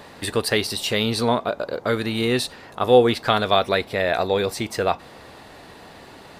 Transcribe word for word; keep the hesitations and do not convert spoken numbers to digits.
musical taste has changed a lot uh, over the years. I've always kind of had like a, a loyalty to that